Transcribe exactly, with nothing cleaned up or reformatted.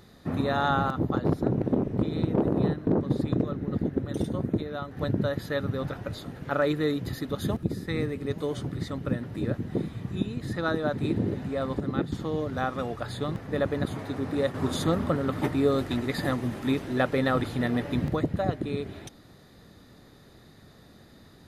falsa, que tenían consigo algunos documentos que daban cuenta de ser de otras personas. A raíz de dicha situación se decretó su prisión preventiva y se va a debatir el día dos de marzo la revocación de la pena sustitutiva de expulsión con el objetivo de que ingresen a cumplir la pena originalmente impuesta, que